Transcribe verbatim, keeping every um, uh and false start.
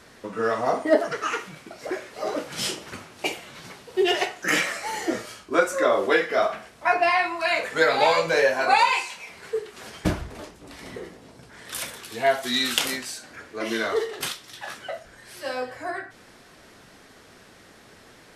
Girl, huh? Let's go. Wake up. Okay, I'm awake. It's been a long day ahead of us. You have to use these. Let me know. So Kurt